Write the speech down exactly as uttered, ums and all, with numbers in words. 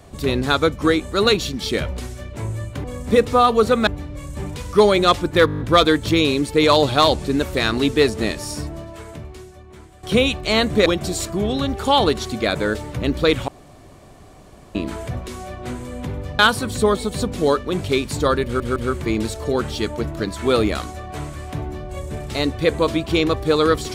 didn't have a great relationship. Pippa was a man. Growing up with their brother James, they all helped in the family business. Kate and Pippa went to school and college together and played hard. Massive source of support when Kate started her, her, her famous courtship with Prince William. And Pippa became a pillar of strength